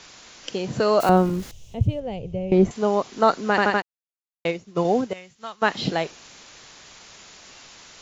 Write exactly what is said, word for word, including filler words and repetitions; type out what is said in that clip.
Okay, so um, I feel like there is no not much. There is no. There is not much like